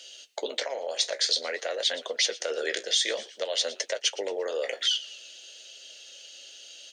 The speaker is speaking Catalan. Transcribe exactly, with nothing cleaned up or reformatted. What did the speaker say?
Controla les taxes meritades en concepte d'habilitació de les entitats col·laboradores.